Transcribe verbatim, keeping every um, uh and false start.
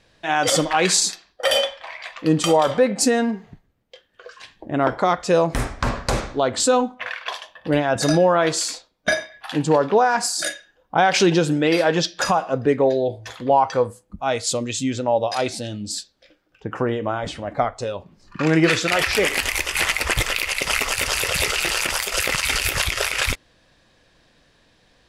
Add some ice into our big tin and our cocktail like so. We're gonna add some more ice into our glass. I actually just made, I just cut a big old block of ice, so I'm just using all the ice ends to create my ice for my cocktail. I'm gonna give this a nice shake.